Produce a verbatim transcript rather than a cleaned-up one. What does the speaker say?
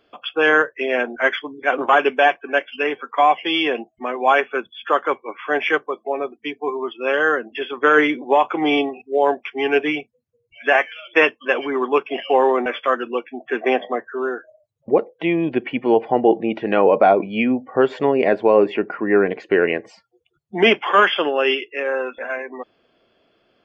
there, and actually got invited back the next day for coffee. And my wife had struck up a friendship with one of the people who was there, and just a very welcoming, warm community. Exact fit that we were looking for when I started looking to advance my career. What do the people of Humboldt need to know about you personally, as well as your career and experience? Me personally is I'm